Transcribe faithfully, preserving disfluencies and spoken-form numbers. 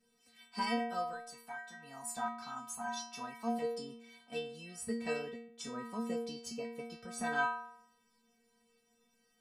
Head over to factormeals.com slash joyful fifty and use the code joyful fifty to get fifty percent off